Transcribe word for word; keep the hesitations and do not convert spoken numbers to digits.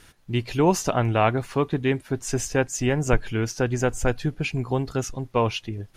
Die Klosteranlage folgte dem für Zisterzienserklöster dieser Zeit typischen Grundriss und Baustil.